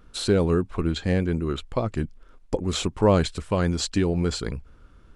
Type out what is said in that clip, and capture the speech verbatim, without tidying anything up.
Sailor put his hand into his pocket, but was surprised to find the steel missing.